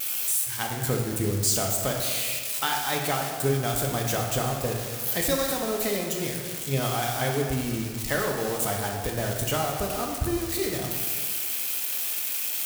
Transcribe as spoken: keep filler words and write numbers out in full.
having code review and stuff, but I, I got good enough at my job job that I feel like I'm an okay engineer. You know, I, I would be terrible if I hadn't been there at the job, but I'm pretty okay now.